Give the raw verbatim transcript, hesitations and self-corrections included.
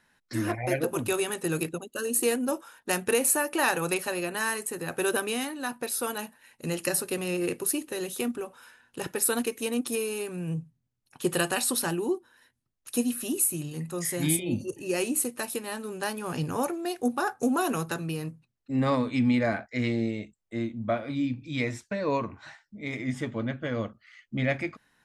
Esto Claro, porque obviamente lo que tú me estás diciendo, la empresa, claro, deja de ganar, etcétera, pero también las personas, en el caso que me pusiste, el ejemplo, las personas que tienen que, mm, que tratar su salud, qué difícil. Entonces, sí. y, y ahí se está generando un daño enorme, huma- humano también. No, y mira, eh, eh, va- y, y es peor, eh, y se pone peor. Mira que